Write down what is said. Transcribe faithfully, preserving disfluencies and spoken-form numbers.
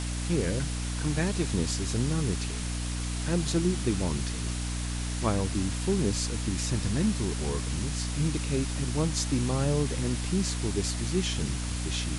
Here, combativeness is a nullity, absolutely wanting, while the fullness of the sentimental organs indicate at once the mild and peaceful disposition of the sheep.